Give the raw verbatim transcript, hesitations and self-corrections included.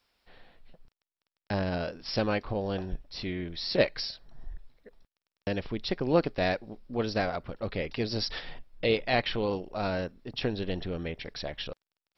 uh, semicolon to six. And if we take a look at that, what does that output? Okay, it gives us a actual, uh, it turns it into a matrix actually.